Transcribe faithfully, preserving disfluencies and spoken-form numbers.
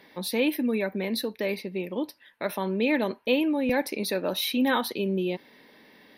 van zeven miljard mensen op deze wereld, waarvan meer dan één miljard in zowel China als Indië.